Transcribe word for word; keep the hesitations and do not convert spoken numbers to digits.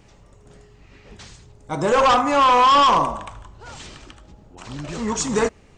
야 내려가 한 명. 좀 욕심 내.